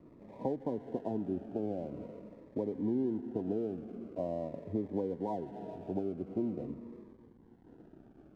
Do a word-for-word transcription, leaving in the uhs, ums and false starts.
help us to understand what it means to live uh, his way of life, the way of the kingdom.